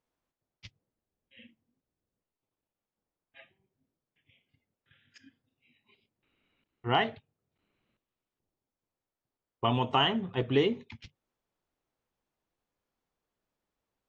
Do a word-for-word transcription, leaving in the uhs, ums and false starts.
Right? One more time, I play.